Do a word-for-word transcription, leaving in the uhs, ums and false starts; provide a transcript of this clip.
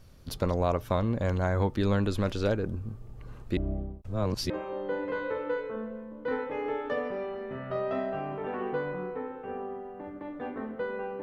It's been a lot of fun, and I hope you learned as much as I did. Well, let's see.